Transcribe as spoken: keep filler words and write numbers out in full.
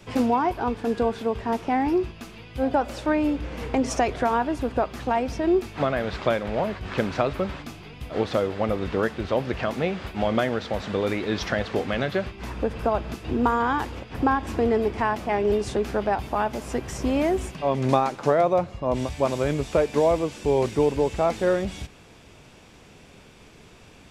Kim White, I'm from Door to Door Car Carrying. We've got three interstate drivers. We've got Clayton. My name is Clayton White, Kim's husband. Also one of the directors of the company. My main responsibility is transport manager. We've got Mark. Mark's been in the car carrying industry for about five or six years. I'm Mark Crowther. I'm one of the interstate drivers for Door to Door Car Carrying.